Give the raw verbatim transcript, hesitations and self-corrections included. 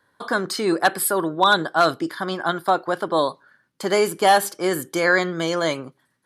Welcome to episode one of Becoming Unfuckwithable. Today's guest is Darren Mayling.